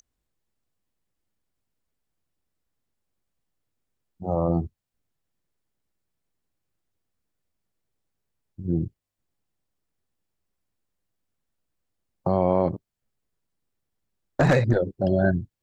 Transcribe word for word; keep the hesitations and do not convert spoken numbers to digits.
اه. مم. اه. ايوه تمام.